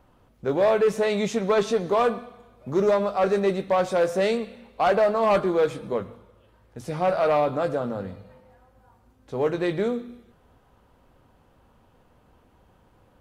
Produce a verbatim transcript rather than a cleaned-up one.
The world is saying you should worship God. Guru Arjan Dev Ji Pasha is saying, I don't know how to worship God. They say, Har arad na jana re. So what do they do?